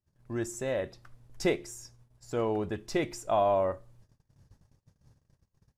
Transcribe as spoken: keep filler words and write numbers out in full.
reset ticks. So the ticks are